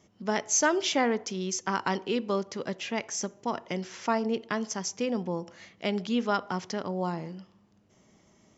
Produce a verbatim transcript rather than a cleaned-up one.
but some charities are unable to attract support and find it unsustainable and give up after a while